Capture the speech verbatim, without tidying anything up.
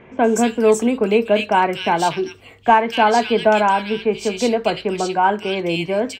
संघर्ष रोकने को लेकर कार्यशाला हुई। कार्यशाला के दौरान विशेषज्ञ ने पश्चिम बंगाल के रेंजर्स